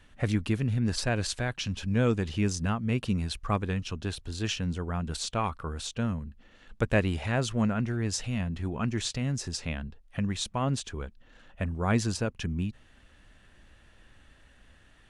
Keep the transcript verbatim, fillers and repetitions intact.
Have you given him the satisfaction to know that he is not making his providential dispositions around a stock or a stone, but that he has one under his hand who understands his hand and responds to it and rises up to meet